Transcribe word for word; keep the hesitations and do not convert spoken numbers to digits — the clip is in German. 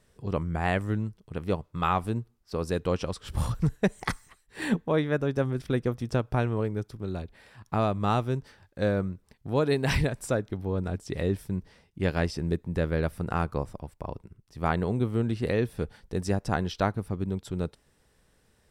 oder Marvin oder wie auch Marvin, so sehr deutsch ausgesprochen. Boah, ich werde euch damit vielleicht auf die Palme bringen, das tut mir leid. Aber Marvin ähm, wurde in einer Zeit geboren, als die Elfen ihr Reich inmitten der Wälder von Argoth aufbauten. Sie war eine ungewöhnliche Elfe, denn sie hatte eine starke Verbindung zur Natur.